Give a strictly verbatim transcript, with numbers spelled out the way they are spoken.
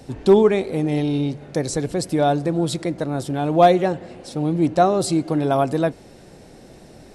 Octubre en el tercer Festival de Música Internacional Guaira, somos invitados y con el aval de la